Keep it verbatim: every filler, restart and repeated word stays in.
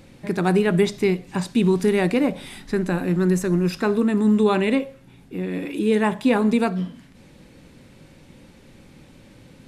Eta badira beste azpi botereak ere, zenta eman dezagun Euskaldunen munduan ere, hierarkia handi bat